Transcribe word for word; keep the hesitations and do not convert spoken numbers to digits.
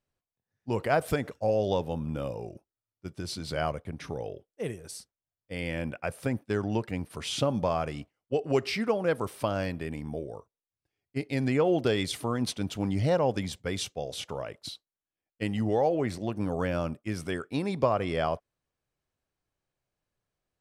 Look, I think all of them know that this is out of control. It is. And I think they're looking for somebody. What, what you don't ever find anymore. In, in the old days, for instance, when you had all these baseball strikes and you were always looking around, is there anybody out